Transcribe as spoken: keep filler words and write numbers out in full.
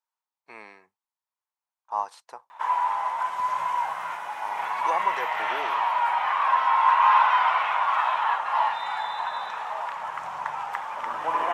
음. 아 진짜? 아 이거 한번 내가 보고